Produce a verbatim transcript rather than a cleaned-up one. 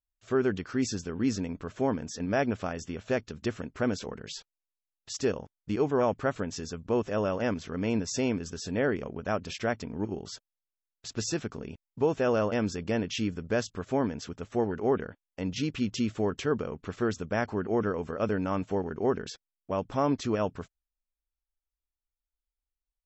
further decreases the reasoning performance and magnifies the effect of different premise orders. Still, the overall preferences of both L L Ms remain the same as the scenario without distracting rules. Specifically, both L L Ms again achieve the best performance with the forward order, and G P T four Turbo prefers the backward order over other non-forward orders, while P O M two L prefers